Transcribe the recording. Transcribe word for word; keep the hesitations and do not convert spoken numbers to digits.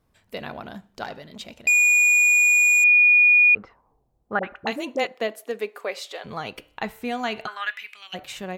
then I want to dive in and check it out. Like, I think that that's the big question. Like, I feel like a lot of people are like, should I